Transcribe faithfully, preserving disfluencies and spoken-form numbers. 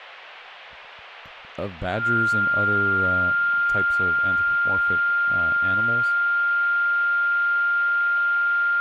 of badgers and other uh, types of anthropomorphic uh, animals.